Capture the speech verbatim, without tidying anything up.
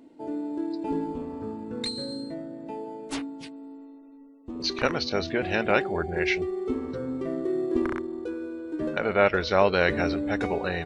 This chemist has good hand-eye coordination. Either that or Zaldag has impeccable aim.